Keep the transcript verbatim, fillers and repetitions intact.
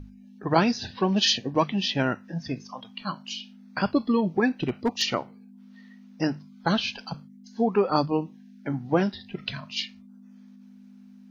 Rise from the rocking chair and sits on the couch. Apple Bloom went to the bookshelf and fetched a photo album and went to the couch.